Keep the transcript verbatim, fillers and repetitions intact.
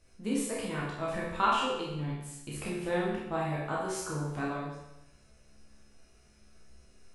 This account of her partial ignorance is confirmed by her other schoolfellows.